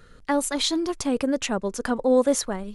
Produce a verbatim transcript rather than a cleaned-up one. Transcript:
Else I shouldn't have taken the trouble to come all this way.